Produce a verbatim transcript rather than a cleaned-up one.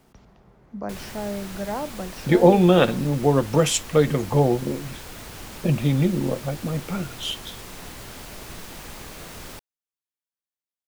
Большая игра, большая... The old man wore a breastplate of gold, and he knew about my past.